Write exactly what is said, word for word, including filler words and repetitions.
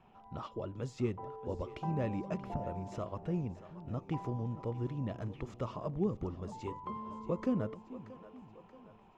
نحو المسجد، وبقينا لأكثر من ساعتين نقف منتظرين أن تفتح أبواب المسجد. وكانت